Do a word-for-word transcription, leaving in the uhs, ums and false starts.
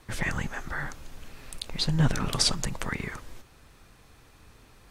your family member. Here's another little something for you.